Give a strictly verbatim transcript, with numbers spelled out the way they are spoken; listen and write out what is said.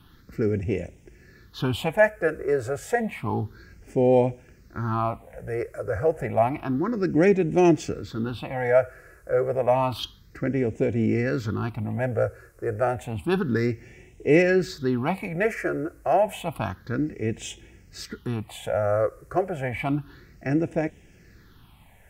fluid here. So surfactant is essential for uh, the, the healthy lung, and one of the great advances in this area over the last twenty or thirty years, and I can remember the advances vividly, is the recognition of surfactant, its, its uh, composition, and the fact